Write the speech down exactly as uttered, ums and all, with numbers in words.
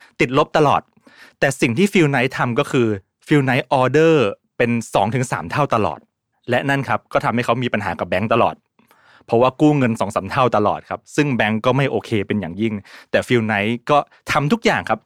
ติดลบตลอดแต่สิ่งที่ฟิลไนท์ทำก็คือฟิลไนท์ออเดอร์เป็น สองถึงสาม เท่าตลอดและนั่นครับก็ทำให้เขามีปัญหากับแบงก์ตลอดเพราะว่ากู้เงิน สองถึงสาม เท่าตลอดครับซึ่งแบงก์ก็ไม่โอเคเป็นอย่างยิ่งแต่ฟิลไนท์ก็ทำทุกอย่างครับ